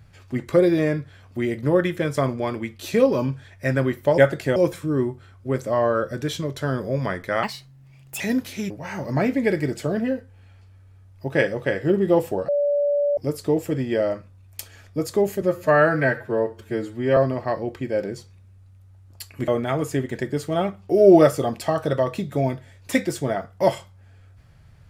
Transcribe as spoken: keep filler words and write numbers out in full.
We put it in, we ignore defense on one, we kill him, and then we follow the kill through with our additional turn. Oh my gosh. ten K. Wow. Am I even going to get a turn here? Okay, okay. Who do we go for? Let's go for the, uh, let's go for the Fire Necro, because we all know how O P that is. We go, now let's see if we can take this one out. Oh, that's what I'm talking about. Keep going. Take this one out. Oh.